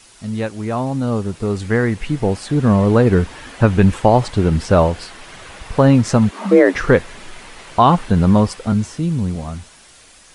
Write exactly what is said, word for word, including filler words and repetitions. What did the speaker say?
And yet we all know that those very people, sooner or later, have been false to themselves, playing some queer trick, often the most unseemly one.